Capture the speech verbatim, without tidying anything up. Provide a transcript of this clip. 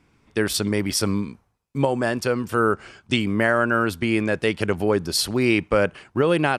there's some maybe some momentum for the Mariners being that they could avoid the sweep, but really not